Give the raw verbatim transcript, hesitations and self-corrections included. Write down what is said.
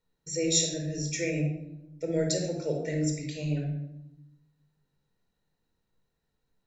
The more of his dream, the more difficult things became.